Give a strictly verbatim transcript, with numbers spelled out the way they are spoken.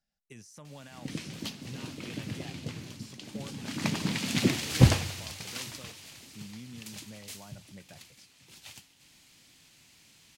is someone else not going to get support? The unions may line up to make that case.